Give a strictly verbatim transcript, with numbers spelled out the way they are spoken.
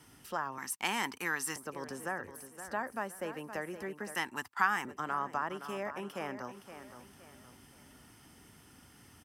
flowers, and irresistible desserts. Start by saving thirty-three percent with Prime on all body care and candles.